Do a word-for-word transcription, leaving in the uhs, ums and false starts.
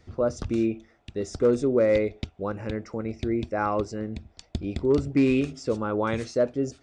plus b. This goes away. one hundred twenty-three thousand equals b. So my y-intercept is